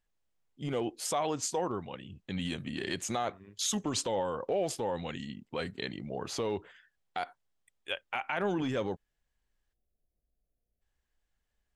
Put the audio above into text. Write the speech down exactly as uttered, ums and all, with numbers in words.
you know, solid starter money in the N B A. It's not mm-hmm. superstar, all-star money like anymore. So I, I, I don't really have a